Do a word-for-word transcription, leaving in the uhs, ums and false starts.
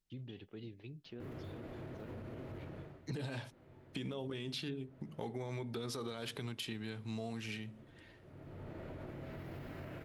Tibia, depois de vinte anos, É, finalmente alguma mudança drástica no Tibia, monge.